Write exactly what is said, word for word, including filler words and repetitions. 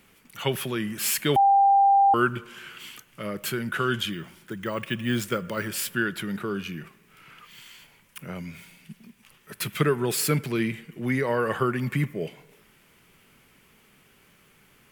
hopefully skillful word uh, to encourage you, that God could use that by his Spirit to encourage you. Um, to put it real simply, we are a hurting people.